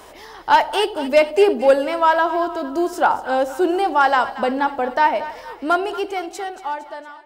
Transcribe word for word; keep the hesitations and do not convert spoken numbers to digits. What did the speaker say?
एक व्यक्ति बोलने वाला हो तो दूसरा सुनने वाला बनना पड़ता है। मम्मी की टेंशन और तनाव